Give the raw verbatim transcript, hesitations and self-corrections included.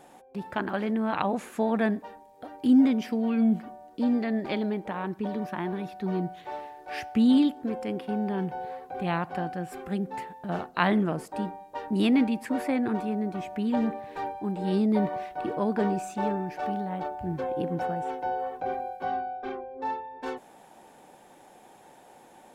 Ich kann alle nur auffordern, in den Schulen, in den elementaren Bildungseinrichtungen, spielt mit den Kindern Theater. Das bringt äh, allen was. Die, jenen, die zusehen und jenen, die spielen und jenen, die organisieren und spielleiten ebenfalls.